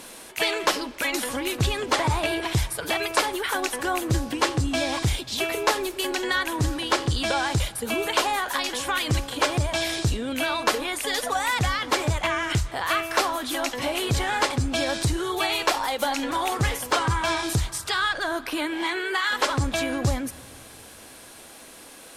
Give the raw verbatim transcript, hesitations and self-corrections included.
Been Cupid, freaking babe. So let me tell you how it's going to be. Yeah, you can run your game, but not on me, boy. So who the hell are you trying to kid? You know this is what I did. I I called your pager and your two-way boy, but no response. Start looking and I found you in.